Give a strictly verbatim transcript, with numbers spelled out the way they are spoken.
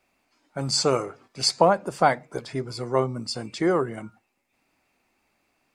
And so, despite the fact that he was a Roman centurion.